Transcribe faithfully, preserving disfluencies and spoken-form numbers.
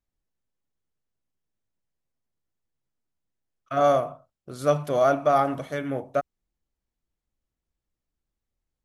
اه بالظبط، وقال بقى عنده حلم وبتاع.